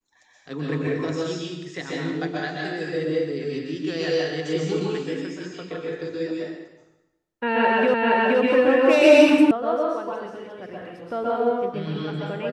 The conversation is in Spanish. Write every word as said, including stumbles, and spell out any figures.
¿Algún recuerdo así que sea muy impactante de de de de ti que haya haya sido muy feliz así en cualquier aspecto de tu vida? Ah, yo yo creo que todos cuando estoy con mis perritos, todo el tiempo que pasé con ellos.